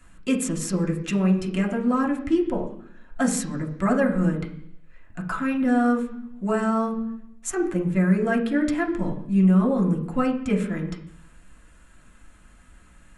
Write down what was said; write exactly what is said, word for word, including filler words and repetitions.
It's a sort of joined together lot of people, a sort of brotherhood, a kind of, well, something very like your temple, you know, only quite different.